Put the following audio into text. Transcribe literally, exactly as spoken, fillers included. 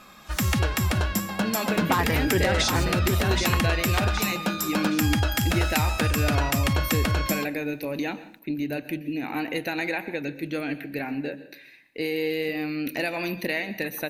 No, perché hanno deciso di andare in ordine di, um, di età per, uh, per, per fare la graduatoria, quindi dal più, età anagrafica dal più giovane al più grande. E, um, eravamo in tre interessati